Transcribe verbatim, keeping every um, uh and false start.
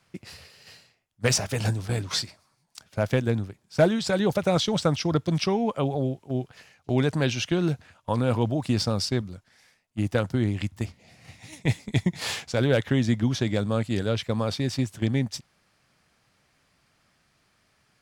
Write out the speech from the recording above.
Ben, ça fait de la nouvelle aussi. Ça fait de la nouvelle. Salut, salut, on fait attention, c'est un show de Puncho aux, aux, aux lettres majuscules. On a un robot qui est sensible. Il est un peu irrité. Salut à Crazy Goose également qui est là. J'ai commencé à essayer de streamer une petite